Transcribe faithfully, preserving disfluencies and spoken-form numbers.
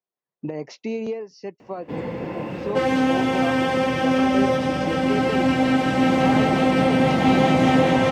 The exterior set for the episode was the Empire is Located in San Francisco.